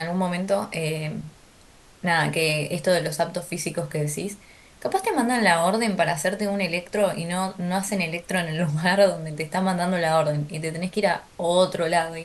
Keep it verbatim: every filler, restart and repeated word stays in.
algún momento, eh, nada, que esto de los aptos físicos que decís, capaz te mandan la orden para hacerte un electro y no, no hacen electro en el lugar donde te están mandando la orden y te tenés que ir a otro lado.